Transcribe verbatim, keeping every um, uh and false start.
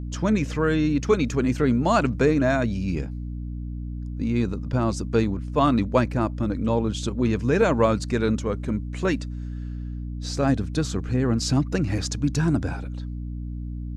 twenty-three, twenty twenty-three might have been our year. The year that the powers that be would finally wake up and acknowledge that we have let our roads get into a complete state of disrepair and something has to be done about it.